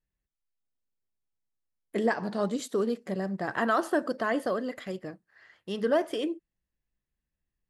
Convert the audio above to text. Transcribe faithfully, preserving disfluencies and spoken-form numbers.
لا، ما تقعديش تقولي الكلام ده. انا اصلا كنت عايزه اقول لك حاجه. يعني دلوقتي انت